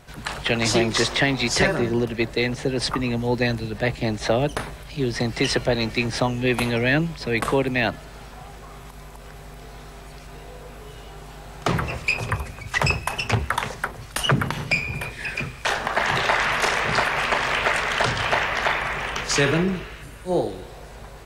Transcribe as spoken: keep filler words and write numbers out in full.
Johnny Huang just changed his tactic a little bit there. Instead of spinning them all down to the backhand side, he was anticipating Ding Song moving around, so he caught him out. Seven all.